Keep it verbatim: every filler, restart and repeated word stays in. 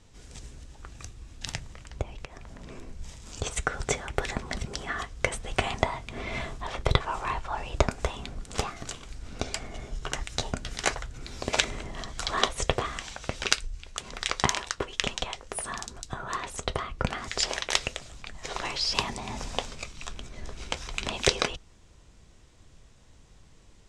There you go. He's cool too. I'll put him with Mihawk because they kinda have a bit of a rivalry, don't they? Yeah. Okay. Last pack. I hope we can get some last pack magic for Shannon. Maybe we